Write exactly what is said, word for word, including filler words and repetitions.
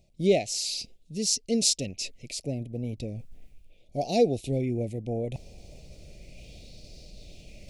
"Yes, this instant," exclaimed Benito, "or I will throw you overboard."